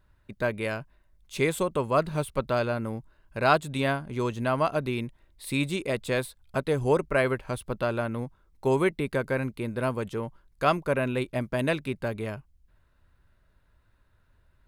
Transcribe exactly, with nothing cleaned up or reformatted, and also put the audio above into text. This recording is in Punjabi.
ਕੀਤਾ ਗਿਆ, ਛੇ ਸੌ ਤੋਂ ਵੱਧ ਹਸਪਤਾਲਾਂ ਨੂੰ ਰਾਜ ਦੀਆਂ ਯੋਜਨਾਵਾਂ ਅਧੀਨ ਸੀਜੀਐਚਐਸ ਅਤੇ ਹੋਰ ਪ੍ਰਾਈਵੇਟ ਹਸਪਤਾਲਾਂ ਨੂੰ ਕੋਵਿਡ ਟੀਕਾਕਰਨ ਕੇਂਦਰਾਂ ਵਜੋਂ ਕੰਮ ਕਰਨ ਲਈ ਐਮਪੈਨਲ ਕੀਤਾ ਗਿਆ।